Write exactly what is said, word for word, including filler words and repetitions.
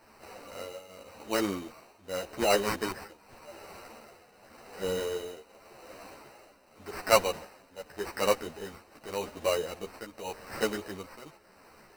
uh, when the two Olympics uh, discovered that his carotid is stenosed by a percent of seventy percent.